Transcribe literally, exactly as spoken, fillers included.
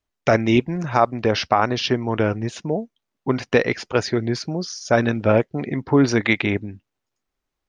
Daneben haben der spanische Modernismo und der Expressionismus seinen Werken Impulse gegeben.